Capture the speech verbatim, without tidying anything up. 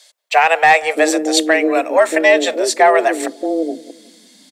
John and Maggie visit the Springwood Orphanage and discover that... Fr